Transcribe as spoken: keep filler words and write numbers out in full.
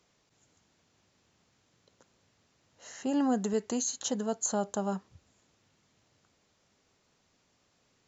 фильмы две тысячи двадцатого